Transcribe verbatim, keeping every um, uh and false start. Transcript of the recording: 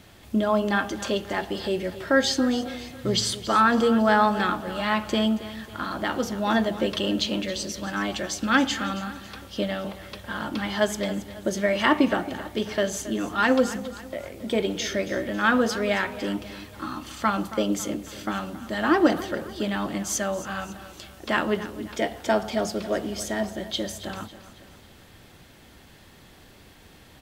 Knowing not to take that behavior personally, responding well, not reacting. Uh, that was one of the big game changers is when I addressed my trauma. You know, uh, my husband was very happy about that because, you know, I was getting triggered and I was reacting uh, from things in, from that I went through, you know, and so um, that would dovetails with what you said, but just uh,